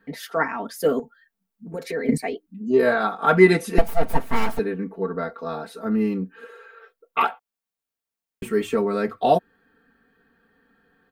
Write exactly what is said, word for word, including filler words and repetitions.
and Stroud. So what's your insight? Yeah, I mean, it's it's a faceted in quarterback class. I mean, I, this ratio where like all